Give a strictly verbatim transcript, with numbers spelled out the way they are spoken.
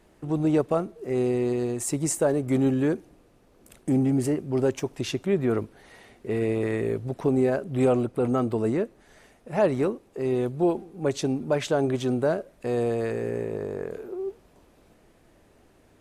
Bunu yapan e, sekiz tane gönüllü ünlümüze burada çok teşekkür ediyorum. E, bu konuya duyarlılıklarından dolayı. Her yıl e, bu maçın başlangıcında e,